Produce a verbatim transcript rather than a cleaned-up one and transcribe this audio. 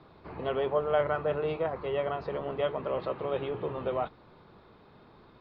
En el béisbol de las Grandes Ligas, aquella gran serie mundial contra los Astros de Houston, donde bajó